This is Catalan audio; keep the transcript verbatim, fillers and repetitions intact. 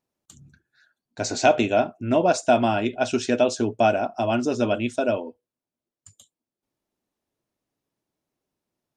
Que se sàpiga, no va estar mai associat al seu pare abans d'esdevenir faraó.